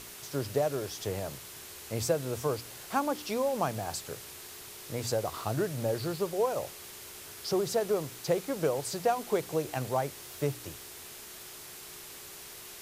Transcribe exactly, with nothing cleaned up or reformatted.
master's debtors to him. And he said to the first, how much do you owe my master? And he said, a hundred measures of oil. So he said to him, take your bill, sit down quickly, and write fifty.